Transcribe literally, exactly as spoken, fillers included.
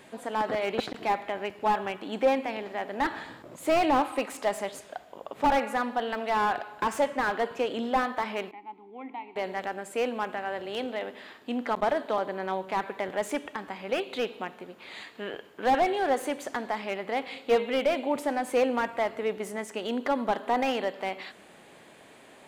ಒಂದ್ಸಲಾದ additional capital requirement ಇದೆ ಅಂತ ಹೇಳಿದ್ರೆ ಅದನ್ನ sale of fixed assets. For example ನಮಗೆ ಆ ಅಸೆಟ್ನ ಅಗತ್ಯ ಇಲ್ಲ ಅಂತ ಹೇಳಿದಾಗ ಅದು ಓಲ್ಡ್ ಆಗಿದೆ ಅಂದಾಗ ಅದನ್ನ ಸೇಲ್ ಮಾಡಿದಾಗ ಅದರಲ್ಲಿ ಏನು ಇನ್ಕಮ್ ಬರುತ್ತೋ ಅದನ್ನು ನಾವು ಕ್ಯಾಪಿಟಲ್ ರೆಸಿಪ್ಟ್ ಅಂತ ಹೇಳಿ ಟ್ರೀಟ್ ಮಾಡ್ತೀವಿ. ರೆವೆನ್ಯೂ ರೆಸಿಪ್ಟ್ಸ್ ಅಂತ ಹೇಳಿದ್ರೆ ಎವ್ರಿ ಡೇ ಗೂಡ್ಸನ್ನು ಸೇಲ್ ಮಾಡ್ತಾ ಇರ್ತೀವಿ, ಬಿಸ್ನೆಸ್ಗೆ ಇನ್ಕಮ್ ಬರ್ತಾನೆ ಇರುತ್ತೆ.